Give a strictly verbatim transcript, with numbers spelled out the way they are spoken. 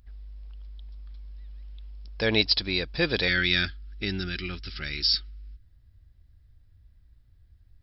There needs to be a pivot area in the middle of the phrase.